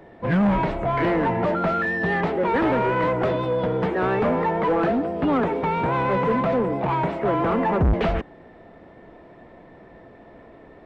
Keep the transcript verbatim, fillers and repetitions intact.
The number nine one one has been changed to a non-public.